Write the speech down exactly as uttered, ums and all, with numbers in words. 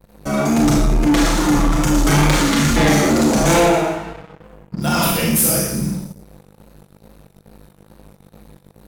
Nachdenkseiten.